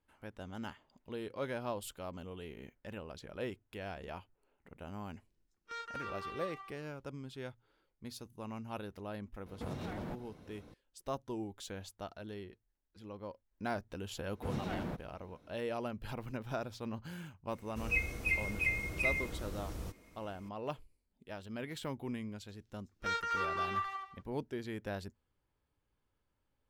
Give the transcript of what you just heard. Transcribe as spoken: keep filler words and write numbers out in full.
vetämänä. Oli oikein hauskaa. Meillä oli erilaisia leikkejä ja tota noin, erilaisia leikkejä ja tämmöisiä, missä tota noin harjoitellaan improvisaatiota. Puhuttiin statuuksesta, eli silloin kun näyttelyssä joku on alempi arvo, ei alempi arvoinen väärä sano, vaan tota noin on statukselta alemmalla. Ja esimerkiksi on kuningas ja sitten on pelkkä työläinen. Niin puhuttiin siitä ja sitten